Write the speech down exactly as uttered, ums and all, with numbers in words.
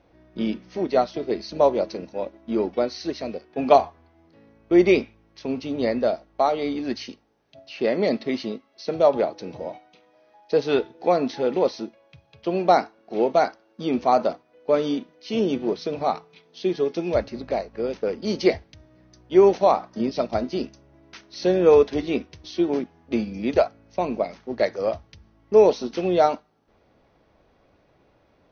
以附加税费申报表整合有关事项的公告，规定从今年的八月一日起全面推行申报表整合。这是贯彻落实中办国办印发的关于进一步深化税收征管体制改革的意见，优化营商环境，深入推进税务领域的放管服改革，落实中央